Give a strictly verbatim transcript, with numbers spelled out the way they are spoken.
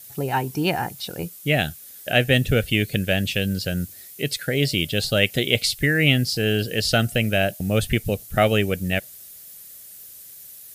idea, actually. Yeah. I've been to a few conventions and it's crazy. Just like the experience is, is something that most people probably would never